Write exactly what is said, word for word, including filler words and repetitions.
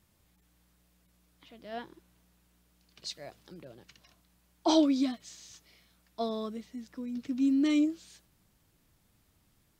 Should I do it? Screw it. I'm doing it. Oh, yes. Oh, this is going to be nice.